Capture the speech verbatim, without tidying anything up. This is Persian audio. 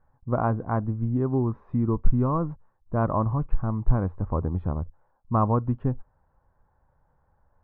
و از ادویه و سیر و پیاز در آنها کمتر استفاده می شود. موادی که